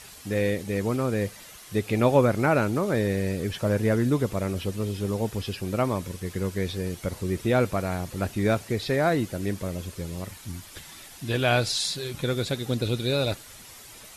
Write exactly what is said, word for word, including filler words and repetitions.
de, de bueno, de, de que no gobernaran, ¿no? Eh, Euskal Herria Bildu, que para nosotros desde luego pues es un drama, porque creo que es eh, perjudicial para la ciudad que sea y también para la sociedad navarra. De las, eh, creo que saqué cuentas otro día, de las